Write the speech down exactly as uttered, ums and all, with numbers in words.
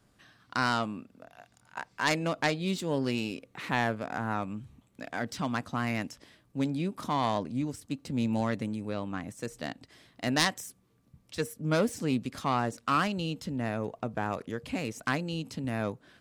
Um, I know I usually have um, or tell my clients, when you call, you will speak to me more than you will my assistant. And that's just mostly because I need to know about your case. I need to know